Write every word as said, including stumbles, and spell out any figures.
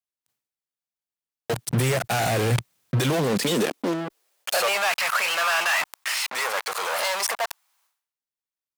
Det är... Det låg någonting i det. Så det är verkligen skillnad med det. Det är verkligen skillnad. Vi ska